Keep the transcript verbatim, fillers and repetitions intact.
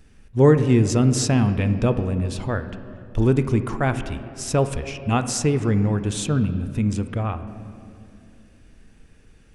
Lord, he is unsound and double in his heart, politically crafty, selfish, not savoring nor discerning the things of God.